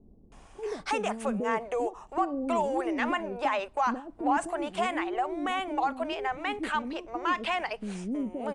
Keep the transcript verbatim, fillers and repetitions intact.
ให้เด็กฝึกงานดูว่ากลูเนี่ยนะมันใหญ่กว่าบอสคนนี้แค่ไหนแล้วแม่งบอสคนนี้นะแม่งทำผิดมามากแค่ไหนมึง